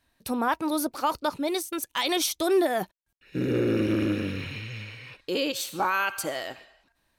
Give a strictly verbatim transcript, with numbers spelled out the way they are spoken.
Tomatensoße braucht noch mindestens eine Stunde. Hm. Ich warte.